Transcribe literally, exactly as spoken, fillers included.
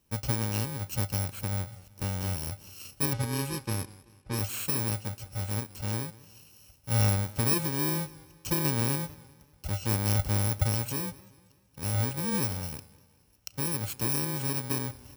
are coming in and taking it from the uh, wonderful music that we're so lucky to present to you. And for those of you tuning in to hear Maple Enterprises, uh, who's been doing that? Yeah, the stories that have been